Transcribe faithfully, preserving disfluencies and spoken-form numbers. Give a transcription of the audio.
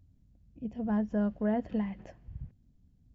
It was a great lad.